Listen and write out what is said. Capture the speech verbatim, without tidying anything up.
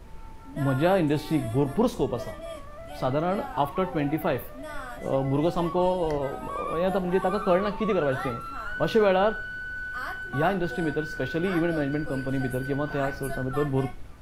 म्हज्या इंडस्ट्रीक भरपूर स्कोप आसा. सादारण आफ्टर ट्वेंटी फायव भुरगो सामको हें जाता म्हणजे ताका कळना कितें करपाचें तें. अशे वेळार ह्या इंडस्ट्री भितर स्पेशली इव्हेंट मॅनेजमेंट कंपनी भितर किंवा त्या सोर्सा भितर भरपूर